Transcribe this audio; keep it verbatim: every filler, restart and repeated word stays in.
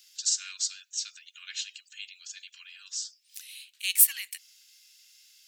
to sale, so so that you're not actually competing with anybody else. Excellent.